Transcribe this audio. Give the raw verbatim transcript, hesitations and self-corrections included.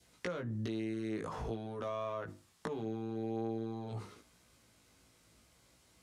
ਢੱਡੇ ਹੋੜਾ ਢੋ।